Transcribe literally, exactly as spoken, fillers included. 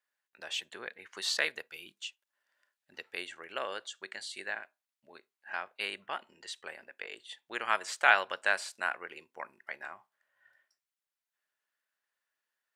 And that should do it. If we save the page and the page reloads, we can see that we have a button display on the page. We don't have a style, but that's not really important right now.